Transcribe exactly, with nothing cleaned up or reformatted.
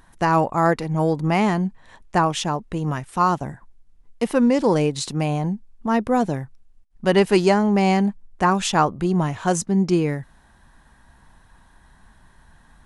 Thou art an old man, thou shalt be my father. If a middle-aged man, my brother. But if a young man, thou shalt be my husband dear.